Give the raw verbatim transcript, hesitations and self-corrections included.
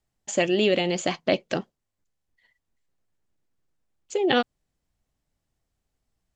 ser libre en ese aspecto. Sí, no.